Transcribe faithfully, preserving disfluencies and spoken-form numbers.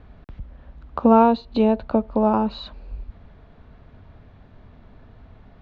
класс детка класс